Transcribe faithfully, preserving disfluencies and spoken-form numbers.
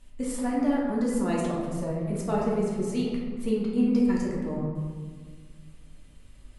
The slender, undersized officer, in spite of his physique, seemed indefatigable.